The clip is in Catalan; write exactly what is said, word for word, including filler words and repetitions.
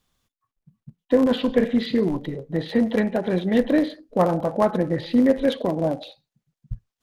Té una superfície útil de cent trenta-tres metres, quaranta-quatre decímetres quadrats.